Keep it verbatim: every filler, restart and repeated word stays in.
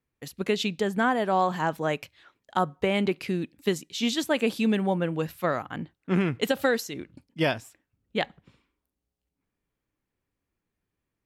because she does not at all have like a bandicoot physique. She's just like a human woman with fur on. Mm-hmm. It's a fursuit. Yes. Yeah.